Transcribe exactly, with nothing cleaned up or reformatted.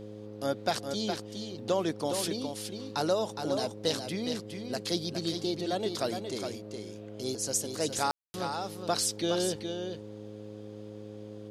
un parti, un parti dans le conflit, dans le conflit alors qu'on a perdu, perdu la crédibilité, la crédibilité de, la neutralité. de la neutralité. Et ça c'est très grave, grave parce que, parce que